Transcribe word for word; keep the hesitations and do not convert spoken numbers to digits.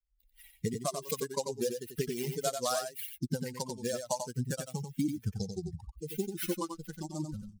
Ele falou sobre como ver essa experiência das lives e também como ver a falta de interação física com o público. Eu sinto o show quando vocês estão cantando.